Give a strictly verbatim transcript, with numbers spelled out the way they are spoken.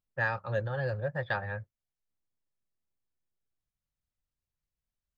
Sao ông định nói là gần đất xa trời hả?